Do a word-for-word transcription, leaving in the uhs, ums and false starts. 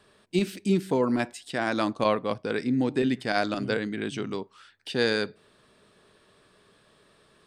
این این فرمتی که الان کارگاه داره، این مدلی که الان داره میره جلو که